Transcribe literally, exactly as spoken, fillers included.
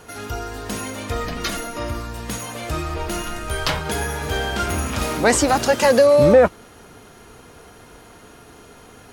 Voici votre cadeau. Merci.